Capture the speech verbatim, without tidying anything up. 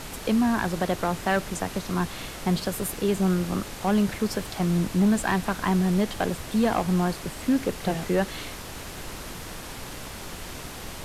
immer, also bei der Brow Therapy sage ich immer, Mensch, das ist eh so ein, so ein All-Inclusive-Termin. Nimm es einfach einmal mit, weil es dir auch ein neues Gefühl gibt dafür. Ja.